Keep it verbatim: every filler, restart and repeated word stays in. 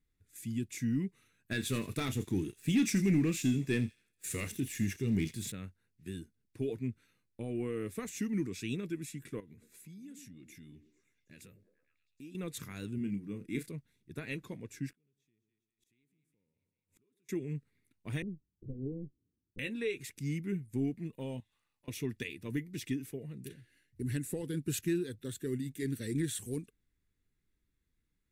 fireogtyve. Altså, der er så gået fireogtyve minutter siden den første tysker meldte sig ved porten. Og øh, først tyve minutter senere, det vil sige klokken fire syvogtyve, altså enogtredive minutter efter, ja, der ankommer tyskerne til stationen, og han prøver anlæg, skibe, våben og, og soldater. Og hvilken besked får han der? Jamen, han får den besked, at der skal jo lige igen ringes rundt